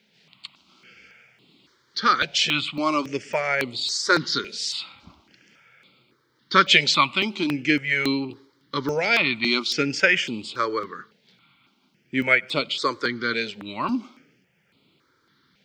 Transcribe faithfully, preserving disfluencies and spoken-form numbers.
Touch is one of the five senses. Touching something can give you a variety of sensations, however. You might touch something that is warm.